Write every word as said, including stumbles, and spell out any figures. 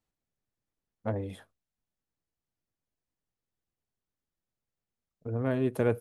ايوه. انا معي ثلاث